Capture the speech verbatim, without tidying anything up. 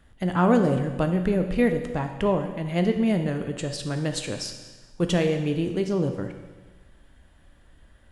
An hour later, Bunderby appeared at the back door and handed me a note addressed to my mistress, which I immediately delivered.